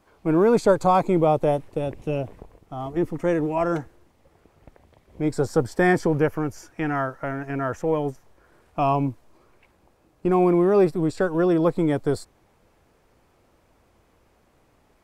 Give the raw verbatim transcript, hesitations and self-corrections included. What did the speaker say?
When we really start talking about that, that uh, uh, infiltrated water makes a substantial difference in our in our soils. Um, you know, when we really we start really looking at this